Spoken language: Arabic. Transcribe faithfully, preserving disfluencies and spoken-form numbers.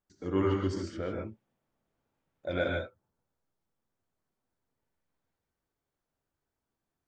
رولر كوستر فعلا. انا